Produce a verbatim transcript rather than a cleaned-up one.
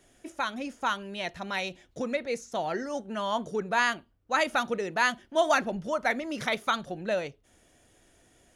ฟังให้ฟังเนี่ยทำไมคุณไม่ไปสอนลูกน้องคุณบ้างว่าให้ฟังคนอื่นบ้างเมื่อวานผมพูดไปไม่มีใครฟังผมเลย